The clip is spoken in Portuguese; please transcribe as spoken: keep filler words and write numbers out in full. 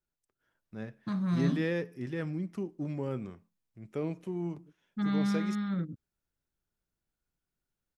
né? E ele Uhum. é, ele é muito humano. Então tu, tu consegue Hum.